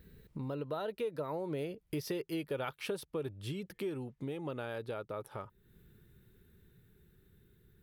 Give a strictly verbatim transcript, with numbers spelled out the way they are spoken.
मलबार के गाँवों में इसे एक राक्षस पर जीत के रूप में मनाया जाता था।